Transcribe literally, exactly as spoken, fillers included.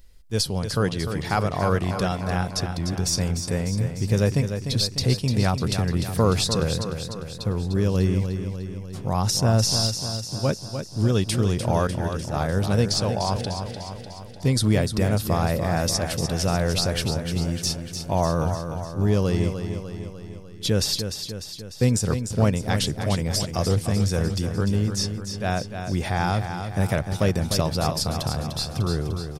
This will encourage you, if you haven't already done that, to do the same thing, because I think just taking the opportunity first to, to really process what really truly are your desires. And I think so often things we identify as sexual desires, sexual needs, are really just things that are pointing, actually pointing us to other things that are deeper needs that we have, and they kind of play themselves out sometimes through